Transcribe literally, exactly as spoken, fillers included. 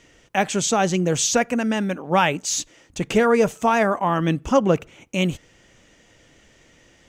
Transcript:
exercising their Second Amendment rights to carry a firearm in public. And